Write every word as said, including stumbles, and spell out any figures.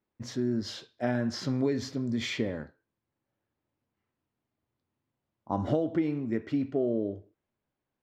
and some wisdom to share. I'm hoping that people